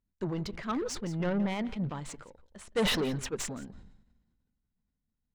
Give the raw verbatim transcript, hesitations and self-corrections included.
The winter comes when no man can bicycle, especially in Switzerland.